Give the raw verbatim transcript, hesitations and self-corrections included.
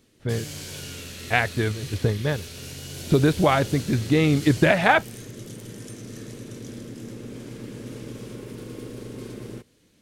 active in the same manner. So that's why I think this game, if that happens,